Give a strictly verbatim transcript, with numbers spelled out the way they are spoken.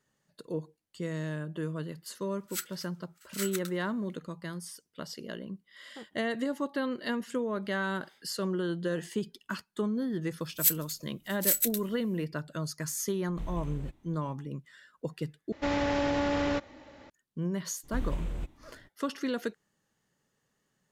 och eh, du har gett svar på placenta previa, moderkakans placering. Eh, vi har fått en, en fråga som lyder: fick atoni vid första förlossning. Är det orimligt att önska sen avnavling och ett o- nästa gång? Först vill jag för